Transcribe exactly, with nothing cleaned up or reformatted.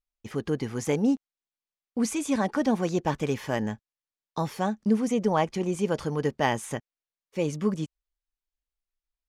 des photos de vos amis ou saisir un code envoyé par téléphone. Enfin, nous vous aidons à actualiser votre mot de passe. Facebook dit